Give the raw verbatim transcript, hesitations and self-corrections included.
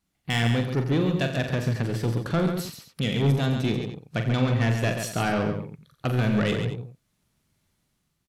and we've revealed that that person has a silver coat, you know, it was done deal. Like, no one has that style other than Rail.